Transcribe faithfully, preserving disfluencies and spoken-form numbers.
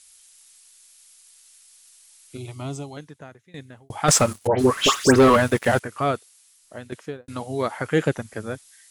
لماذا وأنت تعرفين أنه حصل وهو شخص كذا وعندك اعتقاد وعندك فعل أنه هو حقيقة كذا،